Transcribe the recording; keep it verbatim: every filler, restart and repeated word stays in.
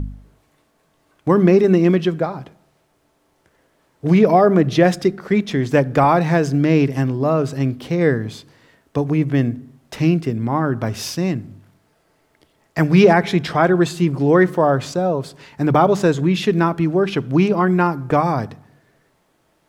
We're made in the image of God. We are majestic creatures that God has made and loves and cares, but we've been tainted, marred by sin. And we actually try to receive glory for ourselves. And the Bible says we should not be worshiped. We are not God.